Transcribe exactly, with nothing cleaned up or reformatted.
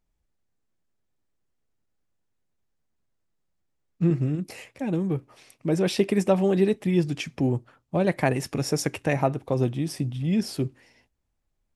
Uhum. Caramba. Mas eu achei que eles davam uma diretriz do tipo, olha, cara, esse processo aqui tá errado por causa disso e disso.